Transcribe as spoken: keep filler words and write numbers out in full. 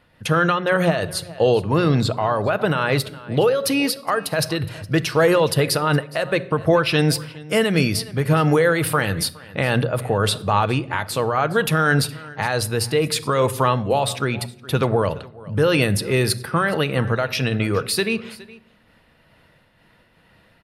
Turned on their heads, old wounds are weaponized, loyalties are tested, betrayal takes on epic proportions, enemies become wary friends, and, of course, Bobby Axelrod returns as the stakes grow from Wall Street to the world. Billions is currently in production in New York City.